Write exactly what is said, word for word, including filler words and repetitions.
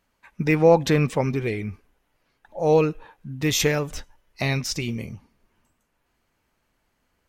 They walked in from the rain, all dishevelled and steaming.